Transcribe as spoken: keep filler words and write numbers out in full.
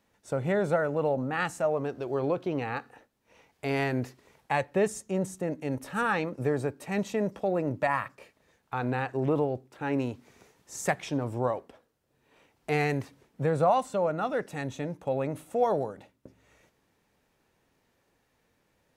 So here's our little mass element that we're looking at. And at this instant in time, there's a tension pulling back on that little tiny section of rope. And there's also another tension pulling forward.